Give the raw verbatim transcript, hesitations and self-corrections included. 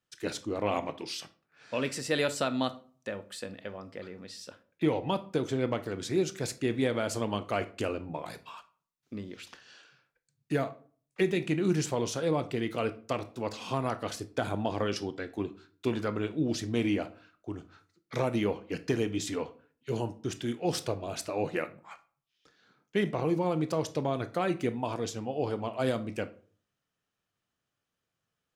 käskyä Raamatussa. Oliko se siellä jossain Matteuksen evankeliumissa? Joo, Matteuksen evankeliumissa Jeesus käskee viemään sanomaan kaikkialle maailmaan. Niin just. Ja etenkin Yhdysvalloissa evankelikaalit tarttuvat hanakasti tähän mahdollisuuteen, kun tuli tämmöinen uusi media kuin radio ja televisio, johon pystyi ostamaan sitä ohjelmaa. Niinpä oli valmiita ostamaan kaiken mahdollisen ohjelman ajan, mitä